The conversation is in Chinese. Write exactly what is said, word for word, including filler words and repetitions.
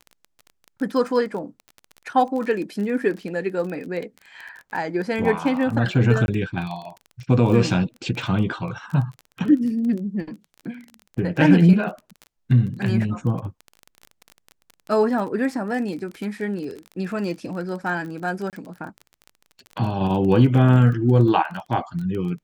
会做出一种超乎这里平均水平的这个美味。哎，有些人就天生哇，那确实很厉害哦，说的我都想去尝一口了。对，对，但是应该，你平时，嗯，哎，您说。您说。呃，我想我就是想问你，就平时你你说你挺会做饭的，你一般做什么饭？啊、我一般如果懒的话，可能就